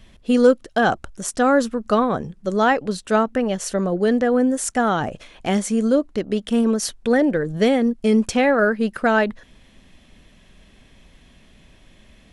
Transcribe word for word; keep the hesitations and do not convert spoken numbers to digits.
He looked up. The stars were gone. The light was dropping as from a window in the sky. As he looked, it became a splendor. Then, in terror, he cried,